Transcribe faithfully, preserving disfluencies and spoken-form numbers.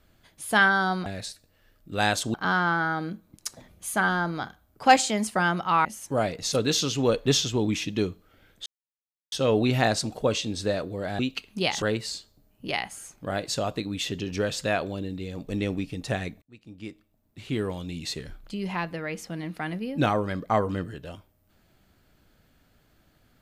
some last, last week. Um, some questions from ours. Right. So this is what this is what we should do. So we had some questions that were at week yes. race. Yes. Right. So I think we should address that one, and then and then we can tag. We can get here on these here. Do you have the race one in front of you? No, I remember. I remember it though.